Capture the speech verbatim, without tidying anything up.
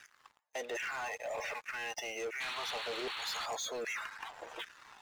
at the height of impunity, the members of the group was a household name.